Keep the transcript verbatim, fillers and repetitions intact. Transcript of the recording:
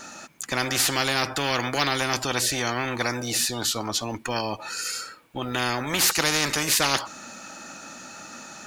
grandissimo allenatore, un buon allenatore sì, ma non grandissimo, insomma, sono un po' un, un miscredente di Sacco.